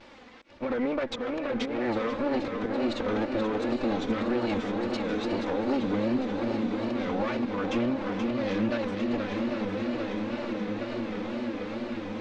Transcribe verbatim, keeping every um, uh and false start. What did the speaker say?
What I mean by what I mean by trainers are really really start with is what's anything that's not really informative. It's always win, a wide margin, and I think